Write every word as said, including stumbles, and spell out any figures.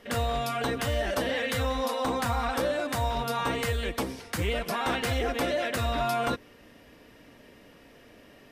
mobile